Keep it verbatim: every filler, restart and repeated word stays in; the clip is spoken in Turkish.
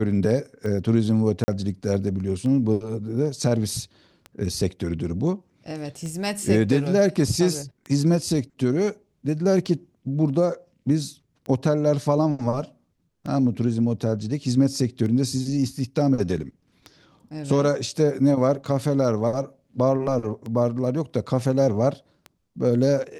sektöründe, e, turizm ve otelciliklerde biliyorsunuz bu da servis e, sektörüdür bu. Evet, hizmet sektörü. E, dediler ki siz Tabii. hizmet sektörü, dediler ki burada biz oteller falan var. Ama turizm, otelcilik, hizmet sektöründe sizi istihdam edelim. Evet. Sonra işte ne var? Kafeler var, barlar barlar yok da kafeler var. Böyle